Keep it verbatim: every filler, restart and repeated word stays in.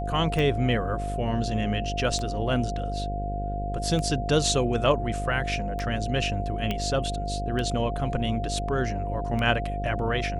concave mirror forms an image just as a lens does, but since it does so without refraction or transmission through any substance, there is no accompanying dispersion or chromatic aberration.